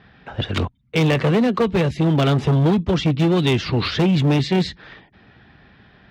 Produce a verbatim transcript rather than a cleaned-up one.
Desde luego. En la cadena COPE hacía un balance muy positivo de sus seis meses